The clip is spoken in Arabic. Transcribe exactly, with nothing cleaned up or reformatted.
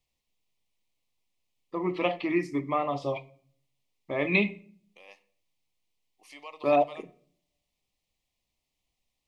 تاكل فراخ كريسبي بمعنى صح. فاهمني؟ فاهم. وفي برضه خلي بالك.